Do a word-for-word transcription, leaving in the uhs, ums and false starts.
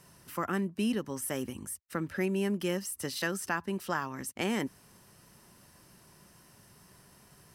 For unbeatable savings, from premium gifts to show-stopping flowers and